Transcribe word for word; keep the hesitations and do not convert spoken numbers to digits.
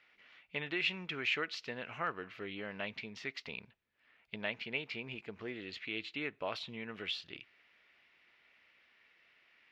in addition to a short stint at Harvard for a year in nineteen sixteen. In nineteen eighteen, he completed his P H D at Boston University.